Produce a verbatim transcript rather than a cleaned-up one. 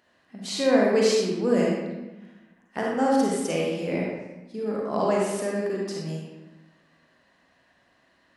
I'm sure I wish you would. I'd love to stay here. You were always so good to me.